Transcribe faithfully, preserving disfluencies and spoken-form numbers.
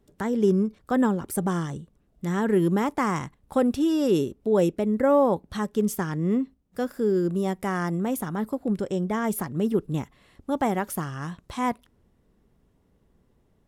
ใต้ลิ้นก็นอนหลับสบายนะหรือแม้แต่คนที่ป่วยเป็นโรคพาร์กินสันก็คือมีอาการไม่สามารถควบคุมตัวเองได้สั่นไม่หยุดเนี่ยเมื่อไปรักษาแพทย์